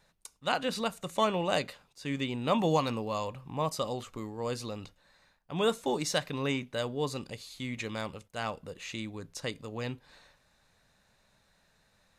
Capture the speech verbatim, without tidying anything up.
That just left the final leg to the number one in the world, Marta Olsbu-Reuseland. And with a forty second lead, there wasn't a huge amount of doubt that she would take the win.